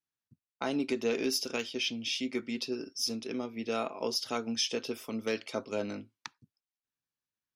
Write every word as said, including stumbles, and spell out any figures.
Einige der österreichischen Skigebiete sind immer wieder Austragungsstätte von Weltcuprennen.